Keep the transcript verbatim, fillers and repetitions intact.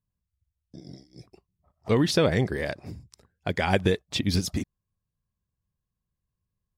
What were you so angry at? A God that chooses people?